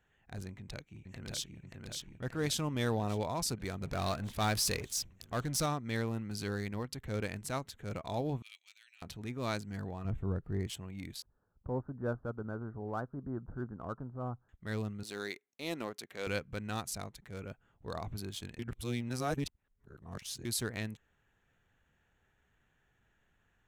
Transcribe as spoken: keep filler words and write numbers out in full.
as in Kentucky and Michigan. And Michigan. Recreational marijuana will also be on the ballot in five states. Arkansas, Maryland, Missouri, North Dakota, and South Dakota all will vote whether or not to legalize marijuana for recreational use. Polls suggest that the measures will likely be approved in Arkansas, Maryland, Missouri, and North Dakota, but not South Dakota, where opposition is producer and